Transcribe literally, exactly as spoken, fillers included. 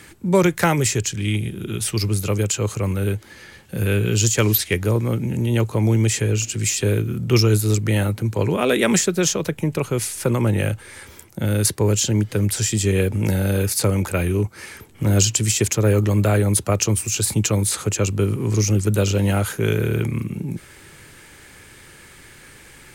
borykamy się, czyli służby zdrowia czy ochrony życia ludzkiego. No, nie, nie okłamujmy się, rzeczywiście dużo jest do zrobienia na tym polu, ale ja myślę też o takim trochę fenomenie społecznym i tym, co się dzieje w całym kraju. Rzeczywiście wczoraj oglądając, patrząc, uczestnicząc chociażby w różnych wydarzeniach,